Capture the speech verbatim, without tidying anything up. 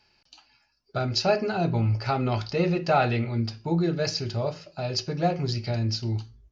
Beim zweiten Album kamen noch David Darling und Boogil Wesseltoft als Begleitmusiker hinzu.